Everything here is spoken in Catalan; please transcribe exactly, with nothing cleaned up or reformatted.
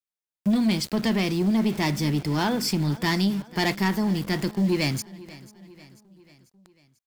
Només pot haver-hi un habitatge habitual simultani per a cada unitat de convivència.